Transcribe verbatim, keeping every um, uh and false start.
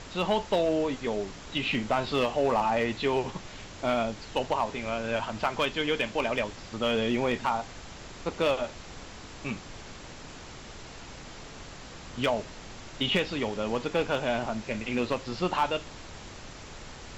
之后都有继续，但是后来就呃说不好听了，很惭愧，就有点不了了之的，因为他这个嗯有，的确是有的，我这个可能很肯定的说，只是他的